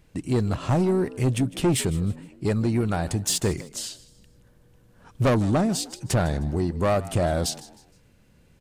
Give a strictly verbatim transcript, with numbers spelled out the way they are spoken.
in higher education in the United States. The last time we broadcast